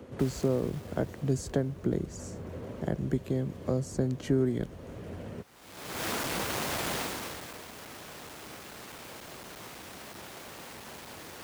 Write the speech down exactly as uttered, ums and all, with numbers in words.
to serve at a distant place and became a centurion.